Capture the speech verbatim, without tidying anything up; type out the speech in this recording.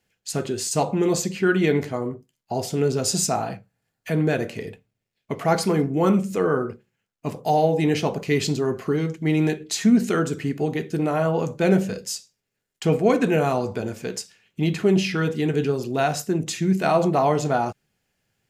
such as Supplemental Security Income, also known as S S I, and Medicaid. Approximately one-third of all the initial applications are approved, meaning that two-thirds of people get denial of benefits. To avoid the denial of benefits, you need to ensure that the individual has less than two thousand dollars of assets